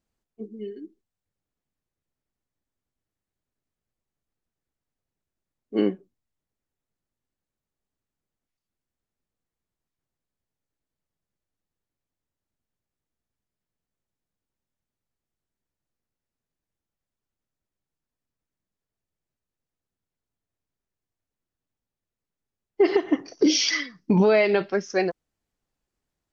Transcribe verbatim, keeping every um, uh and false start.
Ujú, mm, Bueno, pues suena.